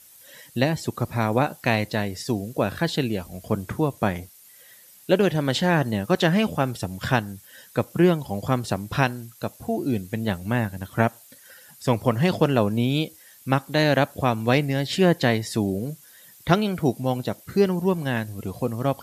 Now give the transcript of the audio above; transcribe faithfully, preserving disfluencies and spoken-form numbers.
และสุขภาวะกายใจสูงกว่าค่าเฉลี่ยของคนทั่วไปและโดยธรรมชาติเนี่ยก็จะให้ความสำคัญกับเรื่องของความสัมพันธ์กับผู้อื่นเป็นอย่างมากนะครับส่งผลให้คนเหล่านี้มักได้รับความไว้เนื้อเชื่อใจสูงทั้งยังถูกมองจากเพื่อนร่วมงานหรือคนรอบ